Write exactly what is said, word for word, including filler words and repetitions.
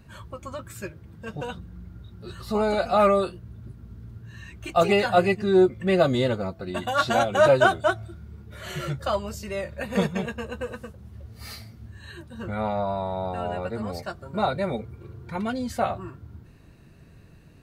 ホットドッグする。それ、あの、あげ、あげく目が見えなくなったりしないの大丈夫かもしれん。ああ、でも、まあでも、たまにさ、うん